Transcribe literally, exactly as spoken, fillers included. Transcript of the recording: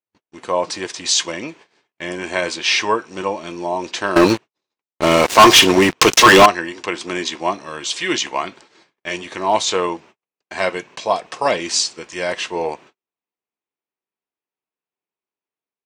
we call T F T swing, and it has a short, middle, and long-term uh, function. We put three on here. You can put as many as you want or as few as you want, and you can also have it plot price that the actual